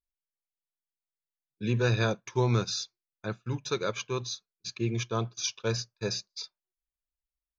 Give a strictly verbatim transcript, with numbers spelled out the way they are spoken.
Lieber Herr Turmes, ein Flugzeugabsturz ist Gegenstand des Stresstests.